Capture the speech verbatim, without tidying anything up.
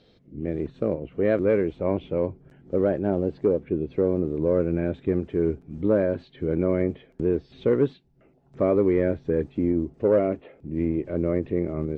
many souls. We have letters also, but right now let's go up to the throne of the Lord and ask him to bless, to anoint this service. Father, we ask that you pour out the anointing on this